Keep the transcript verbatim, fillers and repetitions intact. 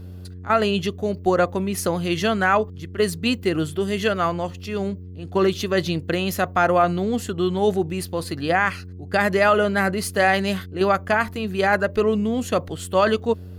além de compor a Comissão Regional de Presbíteros do Regional Norte um. Em coletiva de imprensa para o anúncio do novo bispo auxiliar, o cardeal Leonardo Steiner leu a carta enviada pelo núncio apostólico